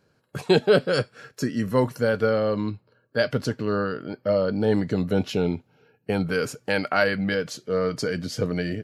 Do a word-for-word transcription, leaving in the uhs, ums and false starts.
to evoke that um, that particular uh, naming convention in this. And I admit uh, to Agent seventy,